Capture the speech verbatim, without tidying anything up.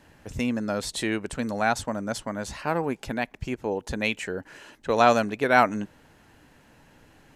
A theme in those two, between the last one and this one, is how do we connect people to nature to allow them to get out and